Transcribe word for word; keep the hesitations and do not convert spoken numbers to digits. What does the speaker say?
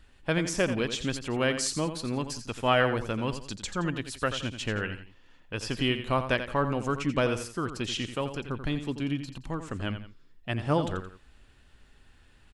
Having said which, Mister Wegg smokes and looks at the fire with a most determined expression of charity, as if he had caught that cardinal virtue by the skirts as she felt it her painful duty to depart from him, and held her.